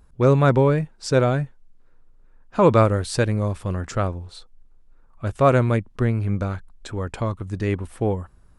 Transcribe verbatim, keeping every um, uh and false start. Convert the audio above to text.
"Well, my boy," said I, "how about our setting off on our travels?" I thought I might bring him back to our talk of the day before.